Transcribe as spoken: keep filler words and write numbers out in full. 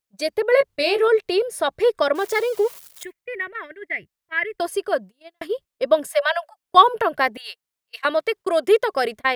ଯେତେବେଳେ pay-roll team ସଫେଇ କର୍ମଚାରୀଙ୍କୁ ଚୁକ୍ତିନାମା ଅନୁଯାୟୀ ପାରିତୋଷିକ ଦିଏ ନାହିଁ ଏବଂ ସେମାନଙ୍କୁ କମ୍ ଟଙ୍କା ଦିଏ, ଏହା ମୋତେ କ୍ରୋଧିତ କରିଥାଏ।